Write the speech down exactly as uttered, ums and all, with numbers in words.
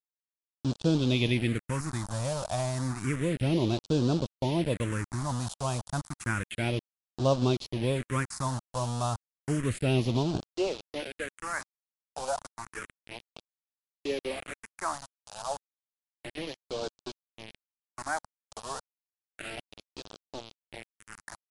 You turned a negative into positive there, and you were done on that too. Number five, I believe, on the Australian Country Chart. It charted Love Makes the World, great song from uh, All the Stars Are Mine. Yeah, that, that's right. Oh, that was good. Yeah, but I think going on now, and then it goes from Apple.